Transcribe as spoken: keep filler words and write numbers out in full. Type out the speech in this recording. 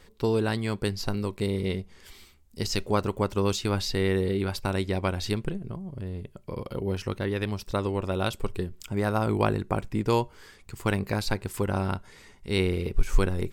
todo el año pensando que ese cuatro cuatro dos iba a ser, iba a estar ahí ya para siempre, ¿no? Eh, o, o es lo que había demostrado Bordalás, porque había dado igual el partido, que fuera en casa, que fuera, eh, pues fuera de